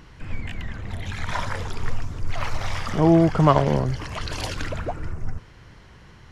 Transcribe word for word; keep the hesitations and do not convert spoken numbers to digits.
Oh, come on.